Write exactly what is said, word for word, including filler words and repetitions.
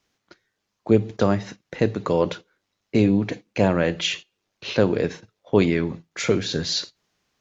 Gwibdaith pibgod, uwd garej, llywydd, hoyw, trowsus.